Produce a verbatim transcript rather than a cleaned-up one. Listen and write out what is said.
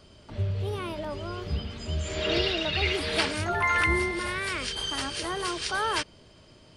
นี่ไงเราก็นี่เราก็หยิบขวดน้ำมาครับแล้วเราก็